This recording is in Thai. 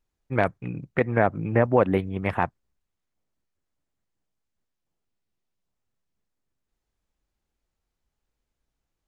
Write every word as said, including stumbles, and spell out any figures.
แบบเป็นแบบเนื้อบดอะไรอย่างงี้ไหมครับ